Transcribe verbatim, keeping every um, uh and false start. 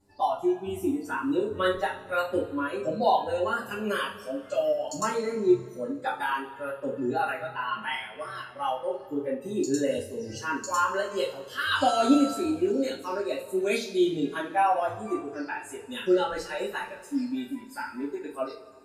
ต่อ ที วี สี่สิบสาม นิ้วมันจะกระตุกไหมผมบอกเลยว่าขนาดของจอไม่ได้มีผลกับการกระตุกหรืออะไรก็ตามแต่ว่าเราต้องคุยกันที่ Resolution ความละเอียดของภาพจอ ยี่สิบสี่ นิ้วเนี่ยความละเอียด Full เอช ดี หนึ่งพันเก้าร้อยยี่สิบ คูณ พันแปดสิบ เนี่ยคุณเอาไปใช้ใส่กับ ที วี สี่สิบสาม นิ้วที่เป็น Quality